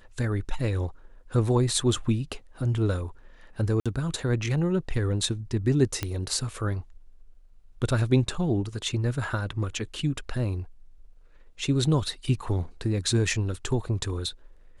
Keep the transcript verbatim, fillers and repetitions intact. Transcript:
very pale. Her voice was weak and low, and there was about her a general appearance of debility and suffering. But I have been told that she never had much acute pain. She was not equal to the exertion of talking to us,